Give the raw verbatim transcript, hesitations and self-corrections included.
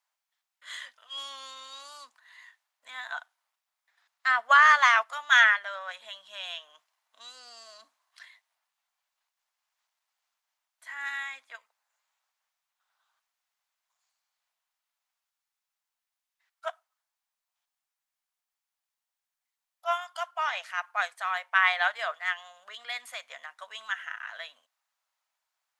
อืมเนี่ยอ่ะว่าแล้วก็มาเลยเฮงๆอืมใช่เดี๋ยวก็ ก็ก็ปล่อยค่ะปล่อยจอยไปแล้วเดี๋ยวนางวิ่งเล่นเสร็จเดี๋ยวนางก็วิ่งมาหาอะไรอย่างงี้